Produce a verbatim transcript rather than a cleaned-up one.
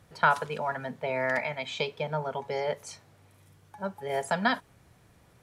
the top of the ornament there, and I shake in a little bit of this. I'm not